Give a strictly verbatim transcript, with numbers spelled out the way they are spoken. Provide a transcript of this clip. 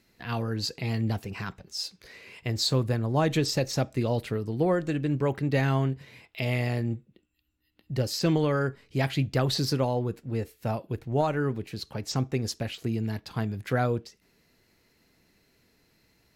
hours and nothing happens. And so then Elijah sets up the altar of the Lord that had been broken down and does similar. He actually douses it all with with uh, with water, which is quite something, especially in that time of drought.